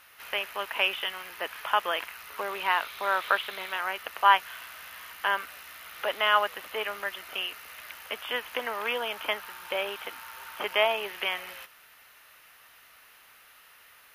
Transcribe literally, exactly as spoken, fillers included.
safe location that's public, where we have where our First Amendment rights apply. Um, but now with the state of emergency, it's just been a really intensive day. To, today has been